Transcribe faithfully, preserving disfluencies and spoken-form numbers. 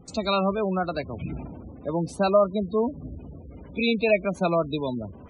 Colour হবে, ওন্নাটা দেখাও। এবং সালোয়ার কিন্তু প্রিন্টের একটা সালোয়ার দিব আমরা।